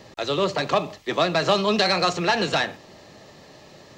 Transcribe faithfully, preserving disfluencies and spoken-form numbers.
Also los, dann kommt. Wir wollen bei Sonnenuntergang aus dem Lande sein.